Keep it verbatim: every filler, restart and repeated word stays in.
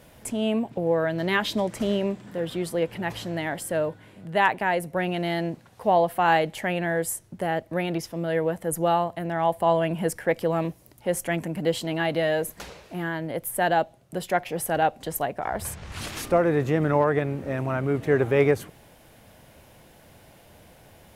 team or in the national team, there's usually a connection there. So that guy's bringing in qualified trainers that Randy's familiar with as well, and they're all following his curriculum, his strength and conditioning ideas, and it's set up, the structure set up just like ours. Started a gym in Oregon, and when I moved here to Vegas,